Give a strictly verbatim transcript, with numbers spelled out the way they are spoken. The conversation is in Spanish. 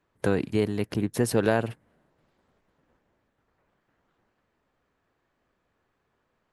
Y el eclipse solar,